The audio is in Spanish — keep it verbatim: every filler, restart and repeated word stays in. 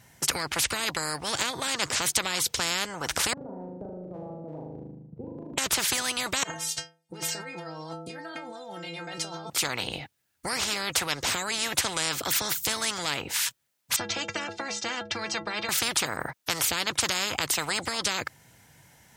or prescriber will outline a customized plan with clear to feeling your best. With Cerebral, you're not alone in your mental health journey. We're here to empower you to live a fulfilling life. So take that first step towards a brighter future and sign up today at Cerebral dot com.